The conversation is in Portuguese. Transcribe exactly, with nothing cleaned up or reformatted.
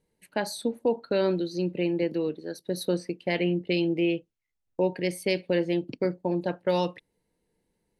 ficar sufocando os empreendedores, as pessoas que querem empreender ou crescer, por exemplo, por conta própria.